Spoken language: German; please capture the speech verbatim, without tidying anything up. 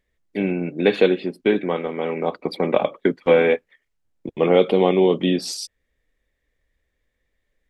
ein lächerliches Bild meiner Meinung nach, dass man da abgibt, weil man hört immer nur, wie es